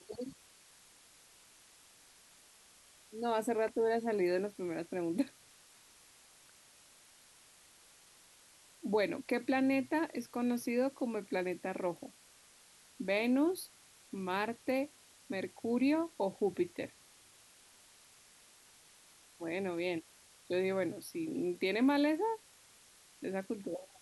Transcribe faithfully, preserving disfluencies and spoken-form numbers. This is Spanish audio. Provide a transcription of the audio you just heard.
No, hace rato hubiera salido en las primeras preguntas. Bueno, ¿qué planeta es conocido como el planeta rojo? ¿Venus, Marte, Mercurio o Júpiter? Bueno, bien. Yo digo, bueno, si tiene mal esa, esa cultura.